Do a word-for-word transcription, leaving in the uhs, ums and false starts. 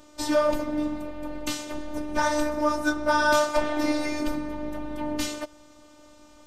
showed me the night was about to be.